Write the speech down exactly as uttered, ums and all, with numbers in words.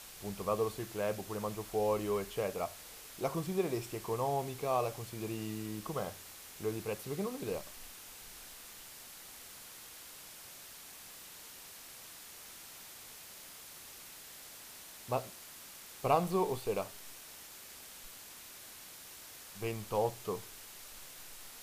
appunto vado allo strip club oppure mangio fuori o eccetera, la considereresti economica? La consideri... com'è a livello di prezzi? Perché non ho idea. Ma pranzo o sera? ventotto.